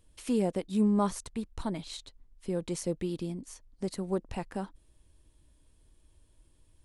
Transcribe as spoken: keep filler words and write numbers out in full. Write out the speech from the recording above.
Fear that you must be punished for your disobedience, little woodpecker.